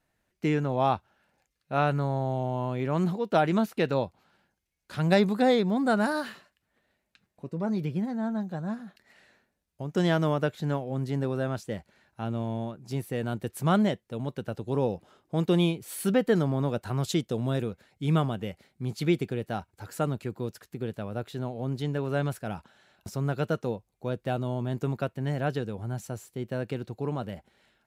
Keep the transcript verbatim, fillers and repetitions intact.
っていうのはあのー、いろんなことありますけど感慨深いもんだな。言葉にできないな。なんかな本当にあの私の恩人でございまして、あのー、人生なんてつまんねえって思ってたところを本当に全てのものが楽しいと思える今まで導いてくれた、たくさんの曲を作ってくれた私の恩人でございますから、そんな方とこうやってあの面と向かってねラジオでお話しさせていただけるところまで